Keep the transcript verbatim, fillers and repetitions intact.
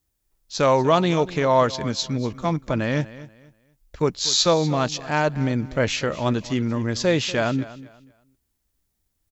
So running O K Rs in a small company puts so much admin pressure on the team and organization